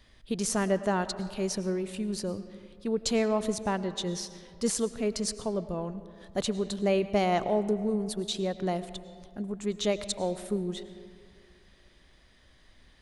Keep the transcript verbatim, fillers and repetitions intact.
He decided that, in case of a refusal, he would tear off his bandages, dislocate his collarbone, that he would lay bare all the wounds which he had left, and would reject all food.